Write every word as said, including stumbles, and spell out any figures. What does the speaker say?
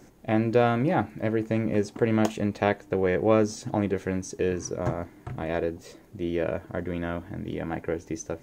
And um, yeah, everything is pretty much intact the way it was. Only difference is uh, I added the uh, Arduino and the uh, micro S D stuff